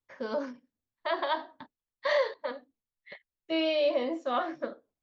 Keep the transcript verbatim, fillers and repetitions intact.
可对，很爽。